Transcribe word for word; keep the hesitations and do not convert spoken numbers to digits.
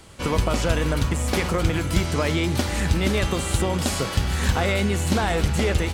В пожаренном песке, кроме любви твоей, мне нету солнца, а я не знаю, где ты.